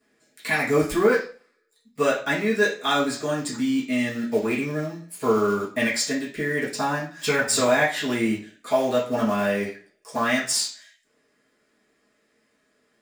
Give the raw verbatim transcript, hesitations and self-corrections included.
kind of go through it. But I knew that I was going to be in a waiting room for an extended period of time. Sure. So I actually called up one of my clients